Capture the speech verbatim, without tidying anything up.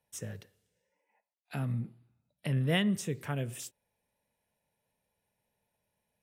said. Um, and then to kind of